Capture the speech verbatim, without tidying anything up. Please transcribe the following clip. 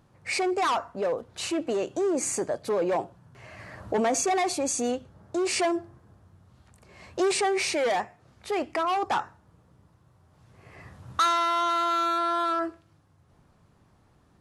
声调有区别意思的作用。我们先来学习一声，一声是最高的，啊，